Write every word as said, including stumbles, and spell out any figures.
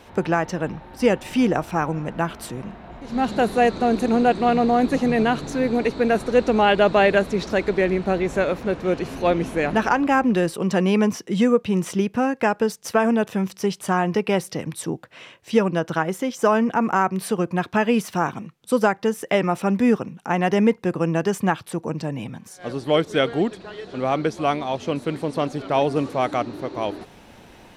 Begleiterin. Sie hat viel Erfahrung mit Nachtzügen. Ich mache das seit neunzehnhundertneunundneunzig in den Nachtzügen und ich bin das dritte Mal dabei, dass die Strecke Berlin-Paris eröffnet wird. Ich freue mich sehr. Nach Angaben des Unternehmens European Sleeper gab es zweihundertfünfzig zahlende Gäste im Zug. vierhundertdreißig sollen am Abend zurück nach Paris fahren. So sagt es Elmar van Buren, einer der Mitbegründer des Nachtzugunternehmens. Also es läuft sehr gut und wir haben bislang auch schon fünfundzwanzigtausend Fahrkarten verkauft.